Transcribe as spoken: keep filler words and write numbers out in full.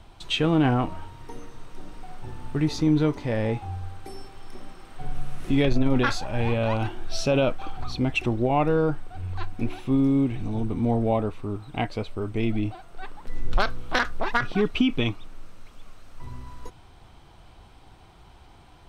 Just chilling out. Everybody seems okay. If you guys notice, I uh, set up some extra water and food and a little bit more water for access for a baby. I hear peeping.